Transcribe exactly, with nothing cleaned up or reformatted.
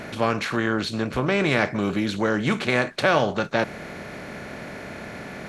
Von Trier's Nymphomaniac movies, where you can't tell that that